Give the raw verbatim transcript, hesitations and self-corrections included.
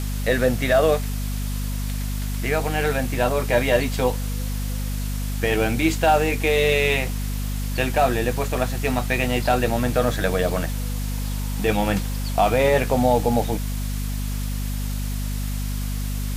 el ventilador. Le iba a poner el ventilador que había dicho, pero en vista de que del cable le he puesto la sección más pequeña y tal, de momento no se le voy a poner. De momento. A ver cómo, cómo funciona.